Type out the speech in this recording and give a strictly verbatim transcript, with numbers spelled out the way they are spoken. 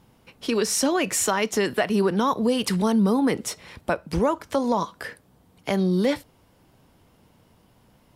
He was so excited that he would not wait one moment, but broke the lock and lifted